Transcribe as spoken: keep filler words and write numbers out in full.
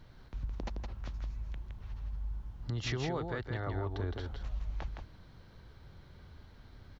Ничего, опять не работает.